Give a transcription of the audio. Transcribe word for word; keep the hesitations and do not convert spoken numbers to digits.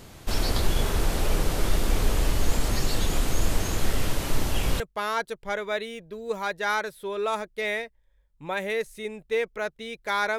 पाँच फरवरी दू हजार सोलहकेँ, महेशिन्ते प्रतिकारम